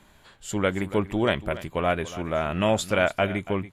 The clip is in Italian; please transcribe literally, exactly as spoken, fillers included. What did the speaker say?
sull'agricoltura, in particolare sulla nostra agricoltura